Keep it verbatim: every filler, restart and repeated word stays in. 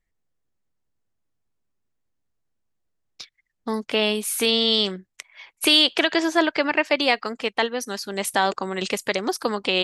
Ok, sí. Sí, creo que eso es a lo que me refería con que tal vez no es un estado como en el que esperemos, como que